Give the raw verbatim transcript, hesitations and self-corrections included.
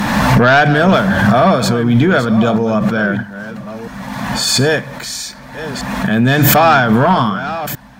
Brad Miller. Oh, so we do have a double up there. Six. And then five. Ron.